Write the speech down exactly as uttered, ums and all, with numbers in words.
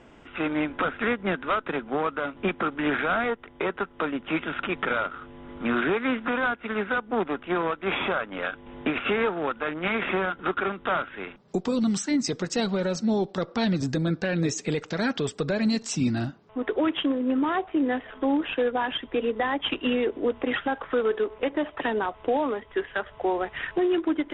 семьями последние два-три года и приближает этот политический крах. Неужели избиратели забудут его обещания и все его дальнейшие выкрутасы? У пэўным сэнсе працягвае размову про память да ментальность электорату спадарня Тина. Вот очень внимательно слушаю ваши передачи и вот пришла к выводу, эта страна полностью совковая. Но не будет